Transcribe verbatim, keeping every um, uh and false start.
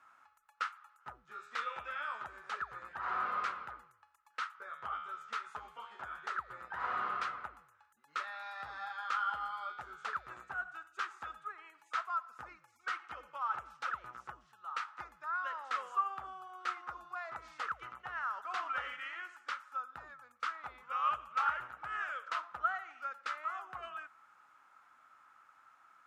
Just get on down and hit me. Damn, I'm just getting so fucking out hit me. Yeah, just hit me. It's time to chase your dreams. About the seats, make your body sway. Socialize, get down. Let your soul lead the way. Shake it now, go ladies. It's a living dream. Love, life, live. Come play the game. Our world is